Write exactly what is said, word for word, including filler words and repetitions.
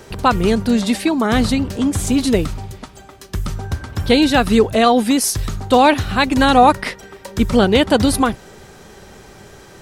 equipamentos de filmagem em Sydney. Quem já viu Elvis, Thor Ragnarok e Planeta dos Macacos